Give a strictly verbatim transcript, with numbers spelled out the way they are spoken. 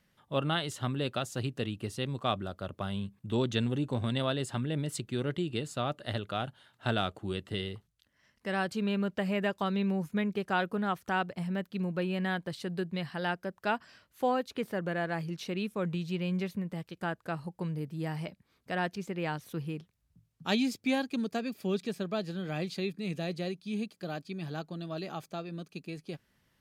और न इस हमले का सही तरीके से मुकाबला कर पाईं। दो जनवरी को होने वाले इस हमले में सिक्योरिटी के सात एहलकार हलाक हुए थे। कराची में मुत्तहिदा कौमी मूवमेंट के कारकुन आफ्ताब अहमद की मुबैना तशद्दुद में हलाकत का फ़ौज के सरबराह राहिल शरीफ और डी जी रेंजर्स ने तहकीकात का हुक्म दे दिया है। कराची से रियाज Suhail. I S P R के मुताबिक फ़ौज के सरबराह जनरल राहिल शरीफ ने हिदायत जारी की है कि कराची में हलाक होने वाले आफ्ताब अहमद के केस की